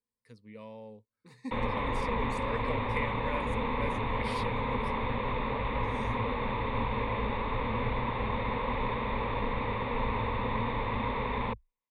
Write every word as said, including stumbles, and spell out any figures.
because we all constantly start on cameras and resolutions.